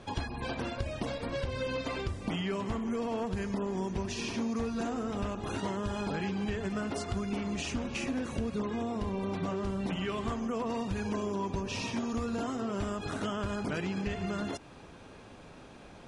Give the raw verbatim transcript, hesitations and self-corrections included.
بیا همراه ما با شور و لبخند بر این نعمت کنیم شکر خداوند. بیا همراه ما با شور و لبخند بر این نعمت